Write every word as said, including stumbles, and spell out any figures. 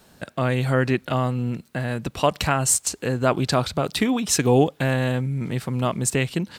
I heard it on uh, the podcast uh, that we talked about two weeks ago, um, if I'm not mistaken.